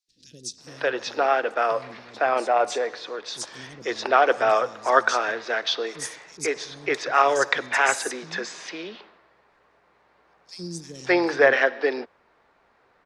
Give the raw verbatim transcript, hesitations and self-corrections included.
that it's not about found objects, or it's it's not about archives, actually. It's it's our capacity to see things that have been